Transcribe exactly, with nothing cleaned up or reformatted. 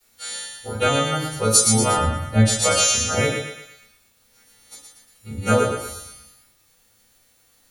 Well then, let's move on. Next question, right? No.